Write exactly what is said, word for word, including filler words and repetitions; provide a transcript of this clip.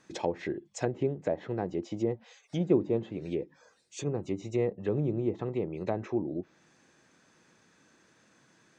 超市、餐厅在圣诞节期间依旧坚持营业，圣诞节期间仍营业商店名单出炉。